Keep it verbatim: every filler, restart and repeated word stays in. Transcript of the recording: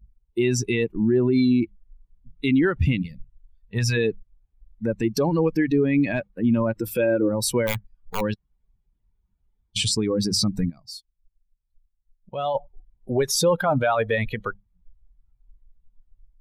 is it really, in your opinion, is it that they don't know what they're doing at, you know, at the Fed or elsewhere, or is it, or is it something else? Well, with Silicon Valley Bank in particular,